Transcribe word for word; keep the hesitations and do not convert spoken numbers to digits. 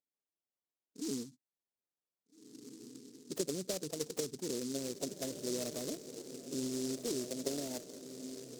Mm. Y que también estaba pensando un poco en el futuro, en unos cuantos años se puede llevar a cabo. Y sí, como que una